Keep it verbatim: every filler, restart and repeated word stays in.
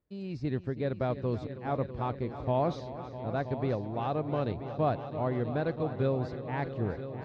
easy to forget about those out-of-pocket costs. Now, that could be a lot of money, but are your medical bills accurate?